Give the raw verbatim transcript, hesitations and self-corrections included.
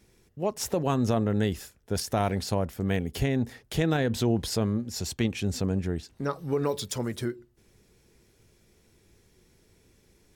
What's the ones underneath the starting side for Manly? Can can they absorb some suspension, some injuries? No, well, not to Tommy Tu.